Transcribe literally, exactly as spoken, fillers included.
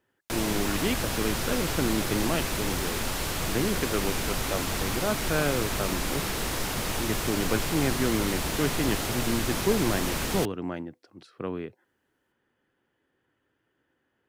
у людей, которые совершенно не понимают, что они делают. Для них это вот что-то там поиграться, там, вот, где-то небольшими объемами. Такое ощущение, что люди не биткоин майнят, доллары майнят там цифровые.